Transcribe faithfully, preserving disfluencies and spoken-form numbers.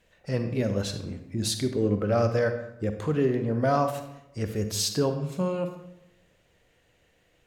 And yeah, listen, you, you scoop a little bit out of there, you put it in your mouth. If it's still